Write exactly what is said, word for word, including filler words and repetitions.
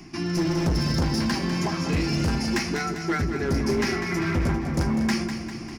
See? Now it's cracking everything out.